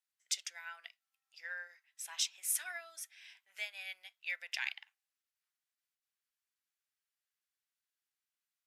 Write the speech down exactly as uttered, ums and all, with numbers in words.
to drown your slash his sorrows than in your vagina.